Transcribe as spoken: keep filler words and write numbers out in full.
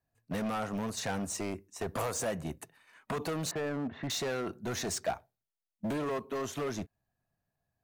nemáš moc šanci se prosadit. Potom jsem přišel do Česka. Bylo to složité.